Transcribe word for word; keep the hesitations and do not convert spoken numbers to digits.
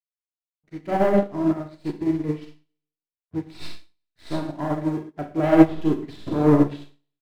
retired on a shipping list, which some argue applies to explorers.